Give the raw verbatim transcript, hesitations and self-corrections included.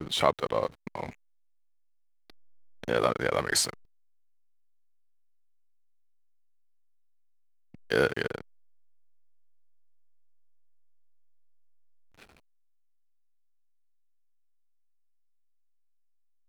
chop that up. Oh. Yeah, that, yeah, that makes sense. Yeah, yeah.